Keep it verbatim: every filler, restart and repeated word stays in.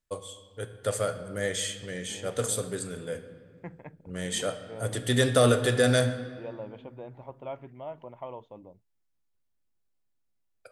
خلاص اتفقنا، ماشي ماشي، ماشي هتخسر يلا. بإذن الله. ماشي، يلا. هتبتدي انت ولا ابتدي انا؟ يلا يا باشا ابدأ انت، حط لاعب في دماغك وانا احاول اوصل له.